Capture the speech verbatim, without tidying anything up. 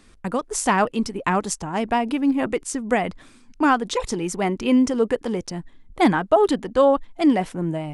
I got the sow into the outer sty by giving her bits of bread, while the Jetterleys went in to look at the litter. Then I bolted the door and left them there.